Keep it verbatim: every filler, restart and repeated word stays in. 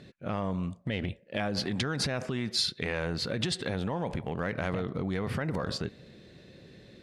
Um, Maybe as endurance athletes, as uh, just as normal people, right? I have a we have a friend of ours that